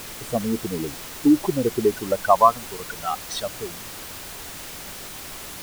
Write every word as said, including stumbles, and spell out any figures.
സമയത്തിനുള്ളിൽ തൂക്കുമരത്തിലേക്കുള്ള കവാടം തുറക്കുന്ന ശബ്ദവും